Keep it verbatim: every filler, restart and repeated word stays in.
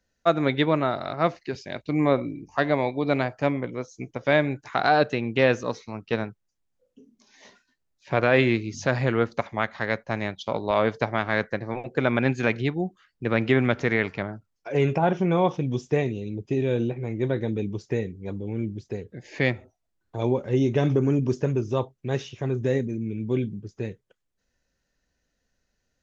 بعد ما اجيبه انا هفكس يعني، طول ما الحاجة موجودة انا هكمل، بس انت فاهم، انت حققت انجاز اصلا كده. فده يسهل ويفتح معاك حاجات تانية ان شاء الله، او يفتح معاك حاجات تانية، فممكن لما ننزل اجيبه نبقى نجيب الماتيريال كمان. انت عارف ان هو في البستان، يعني الماتيريال اللي احنا هنجيبها جنب البستان، جنب مول البستان. فين؟ هو هي جنب مول البستان بالظبط، ماشي خمس دقايق من مول البستان.